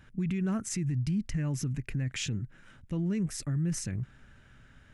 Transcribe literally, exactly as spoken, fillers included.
We do not see the details of the connection. The links are missing.